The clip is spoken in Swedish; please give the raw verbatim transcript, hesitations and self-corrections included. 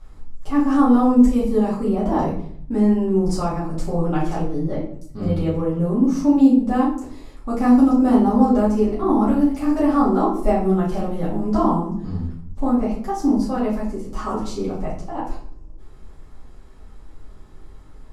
Kanske handlar om tre fyra skedar, men motsvarar kanske tvåhundra kalorier. Mm. Är det både lunch och middag? Och kanske något mellanmål där till, ja då kanske det handlar om femhundra kalorier om dagen. Mm. På en vecka så motsvarar det faktiskt ett halvt kilo fettväv.